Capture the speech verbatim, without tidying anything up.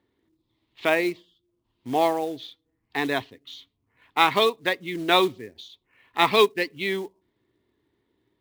faith, morals, and ethics. I hope that you know this. I hope that you